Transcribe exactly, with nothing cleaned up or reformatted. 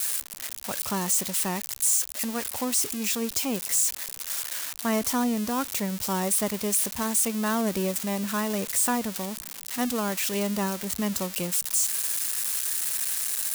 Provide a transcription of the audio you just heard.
what class it affects, and what course it usually takes. My Italian doctor implies that it is the passing malady of men highly excitable and largely endowed with mental gifts.